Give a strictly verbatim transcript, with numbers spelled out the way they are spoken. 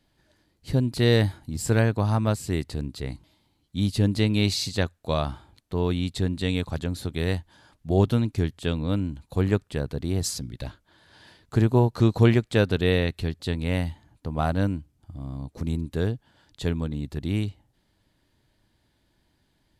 현재 이스라엘과 하마스의 전쟁, 이 전쟁의 시작과 또 이 전쟁의 과정 속에 모든 결정은 권력자들이 했습니다. 그리고 그 권력자들의 결정에 또 많은 어, 군인들, 젊은이들이